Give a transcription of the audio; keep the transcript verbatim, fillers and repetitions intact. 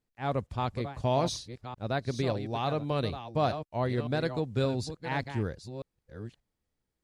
out-of-pocket costs. Now, that could be a lot of money, but are your medical bills accurate?